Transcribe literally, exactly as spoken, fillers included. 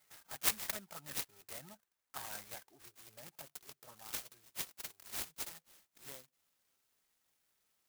A tím jsem pro dnešní den a jak uvidíme, tak i pro následující týdny je